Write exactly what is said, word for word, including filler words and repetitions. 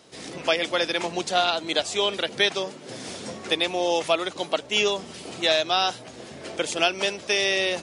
Un país al cual le tenemos mucha admiración, respeto, tenemos valores compartidos y además personalmente